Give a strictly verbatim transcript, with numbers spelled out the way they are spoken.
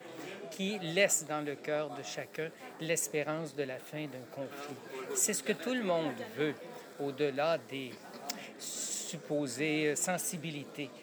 qui laisse dans le cœur de chacun l'espérance de la fin d'un conflit. C'est ce que tout le monde veut, au-delà des supposées sensibilités.